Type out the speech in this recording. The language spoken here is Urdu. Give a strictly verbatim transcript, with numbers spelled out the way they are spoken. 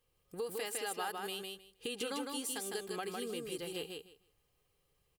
وہ فیصل آباد میں ہجڑوں کی سنگت مڑھی میں بھی رہے۔